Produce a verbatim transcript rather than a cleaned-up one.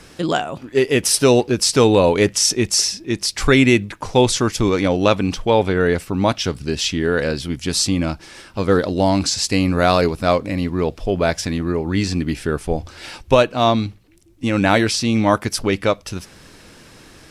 low. It, it's still it's still low. It's it's it's traded closer to you know eleven, twelve area for much of this year, as we've just seen a, a very a long sustained rally without any real pullbacks, any real reason to be fearful. But um, you know now you're seeing markets wake up to the